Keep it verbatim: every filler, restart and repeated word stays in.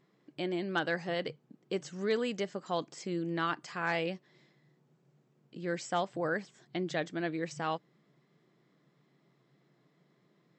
and in motherhood, it's really difficult to not tie your self-worth and judgment of yourself